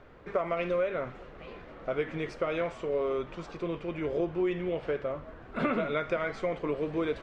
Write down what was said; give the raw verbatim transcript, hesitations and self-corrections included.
Par Marie-Noël, oui. Avec une expérience sur euh, tout ce qui tourne autour du robot et nous en fait. Hein. L'interaction entre le robot et l'être